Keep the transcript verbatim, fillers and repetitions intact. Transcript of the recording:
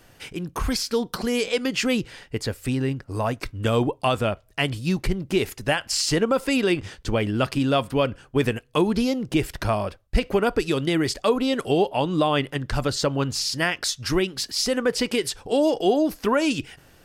In crystal clear imagery, it's a feeling like no other. And you can gift that cinema feeling to a lucky loved one with an Odeon gift card. Pick one up at your nearest Odeon or online and cover someone's snacks, drinks, cinema tickets, or all three.